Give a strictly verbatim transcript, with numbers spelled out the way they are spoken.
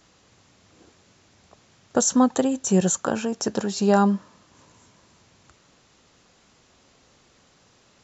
посмотрите и расскажите друзьям